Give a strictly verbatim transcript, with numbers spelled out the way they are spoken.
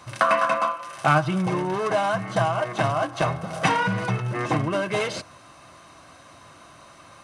A signora, ciao ciao ciao, sulla che